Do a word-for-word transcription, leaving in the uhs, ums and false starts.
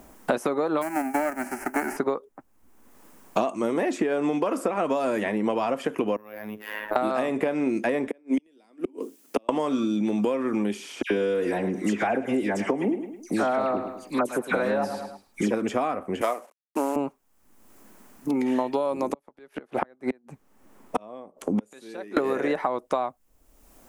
السجق اللي هو الممبار مش السجق السجق. اه ما ماشي الممبار الصراحه انا بقى يعني ما بعرفش شكله بره يعني آه. ايا كان ايا كان مين اللي عامله طالما الممبار مش يعني مش عارف يعني تومي آه. ما تستريح مش مش هعرف مش هعرف الموضوع النظافه بيفرق في الحاجات دي جدا اه بس الشكل والريحه والطعم